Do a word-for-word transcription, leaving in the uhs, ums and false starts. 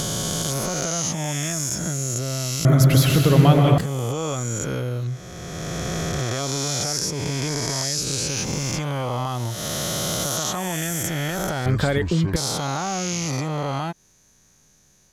Spre sfârșitul romanului, el încearcă să convingă pe maestru să-și continue romanul. Așa un moment meta în care un personaj din roman